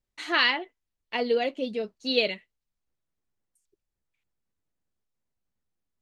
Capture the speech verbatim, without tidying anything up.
Viajar al lugar que yo quiera.